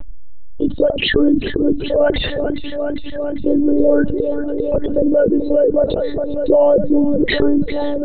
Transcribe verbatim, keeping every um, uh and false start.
Such truth, truth, such, such, such, such, in the Lord, Lord, Lord, the Lord, the Lord, the Lord, the Lord, the Lord, the Lord,